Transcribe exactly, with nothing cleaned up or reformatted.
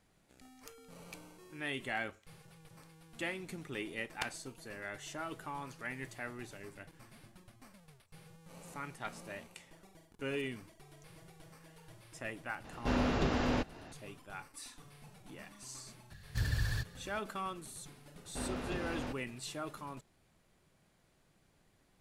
And there you go. Game completed as Sub-Zero. Shao Kahn's reign of terror is over. Fantastic. Boom. Take that, Kahn. Take that. Yes. Shao Kahn's Sub-Zero's wins. Shao Kahn's